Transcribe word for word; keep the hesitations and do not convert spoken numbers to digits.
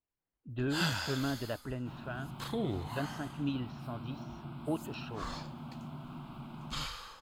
deux chemin de la Pleine Fin, vingt-cinq mille cent dix Haute-Chaume.